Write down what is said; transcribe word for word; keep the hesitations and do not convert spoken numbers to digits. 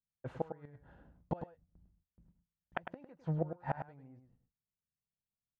for you. But I think it's worth having these